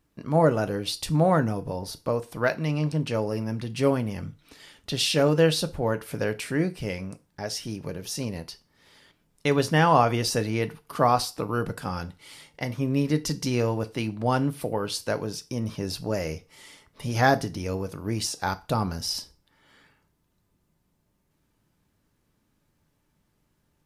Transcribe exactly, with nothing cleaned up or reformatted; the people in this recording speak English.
more letters to more nobles, both threatening and cajoling them to join him, to show their support for their true king as he would have seen it. It was now obvious that he had crossed the Rubicon, and he needed to deal with the one force that was in his way. He had to deal with Rhys ap Thomas.